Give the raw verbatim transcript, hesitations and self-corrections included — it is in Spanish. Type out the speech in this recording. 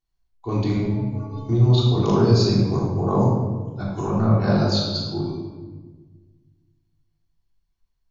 Con los mismos colores se incorporó la corona real a su escudo.